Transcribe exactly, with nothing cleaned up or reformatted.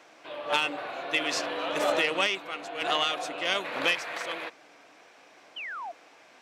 And there was the, the away fans weren't allowed to go. And basically, some